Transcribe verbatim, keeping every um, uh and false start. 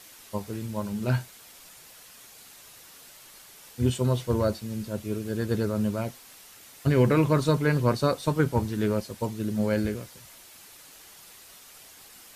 भोकलिन बनाउँला। Thank you so much for watching इन साथीहरू, धेरै धेरै धन्यवाद। अनि होटल खर्च प्लेन खर्च सबै पब्जीले गर्छ, पब्जीले मोबाइलले गर्छ।